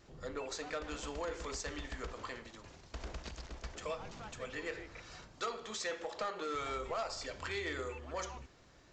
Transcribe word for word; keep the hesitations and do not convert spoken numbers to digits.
un euro cinquante-deux euros, elles font cinq mille vues à peu près mes vidéos. Tu vois, tu vois le délire. Donc d'où c'est important de... Voilà, si après, euh, moi je...